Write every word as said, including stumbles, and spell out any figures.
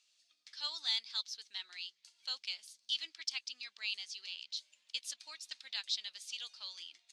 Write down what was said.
CoLen helps with memory, focus, even protecting your brain as you age. It supports the production of acetylcholine,